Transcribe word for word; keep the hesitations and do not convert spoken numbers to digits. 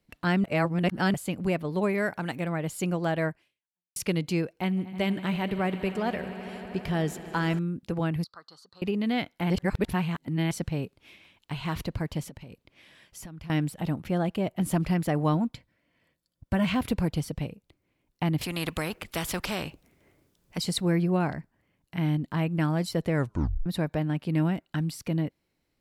I'm we have a lawyer. I'm not going to write a single letter. I'm just going to do. And then I had to write a big letter because I'm the one who's participating in it. And if I participate, I have to participate. Sometimes I don't feel like it, and sometimes I won't, but I have to participate. And if you need a break, that's okay. That's just where you are. And I acknowledge that there are times where I've been like, you know what? I'm just going to